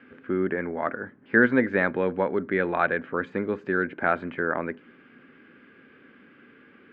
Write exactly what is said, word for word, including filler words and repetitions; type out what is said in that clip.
food, and water. Here's an example of what would be allotted for a single steerage passenger on the